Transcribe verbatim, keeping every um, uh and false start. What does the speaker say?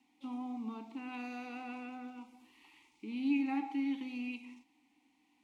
son moteur, il atterrit